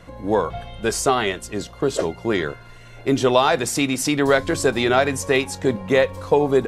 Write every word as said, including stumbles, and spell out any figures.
work. The science is crystal clear. In July, the C D C director said the United States could get COVID